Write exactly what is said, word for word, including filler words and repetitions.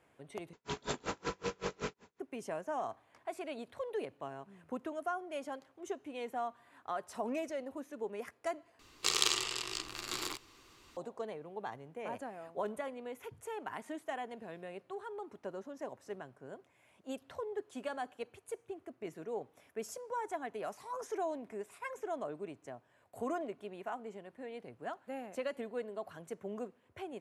연출이 핑크빛이어서 사실은 이 톤도 예뻐요. 음. 보통은 파운데이션 홈쇼핑에서 어, 정해져 있는 호수 보면 약간 어둡거나 이런 거 많은데 맞아요. 원장님을 색채 마술사라는 별명에 또 한 번 붙어도 손색 없을 만큼 이 톤도 기가 막히게 피치 핑크빛으로 왜 신부 화장할 때 여성스러운 그 사랑스러운 얼굴 있죠. 그런 느낌이 이 파운데이션의 표현이 되고요. 네. 제가 들고 있는 건 광채 봉급 펜이